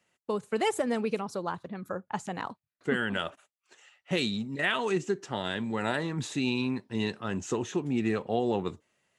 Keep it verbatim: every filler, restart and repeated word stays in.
both for this, and then we can also laugh at him for S N L. Fair enough. Hey, now is the time when I am seeing in, on social media all over the